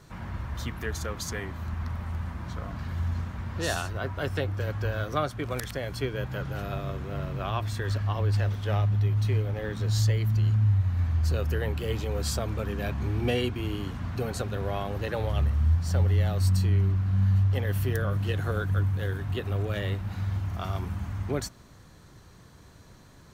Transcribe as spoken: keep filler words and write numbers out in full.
keep themselves safe. So. Yeah, I, I think that uh, as long as people understand too that, that uh, the, the officers always have a job to do too, and there's a safety. So if they're engaging with somebody that may be doing something wrong, they don't want somebody else to interfere or get hurt or, or get in the way. Um, once